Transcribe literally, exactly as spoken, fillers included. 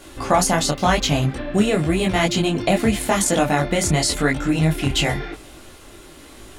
Across our supply chain, we are reimagining every facet of our business for a greener future.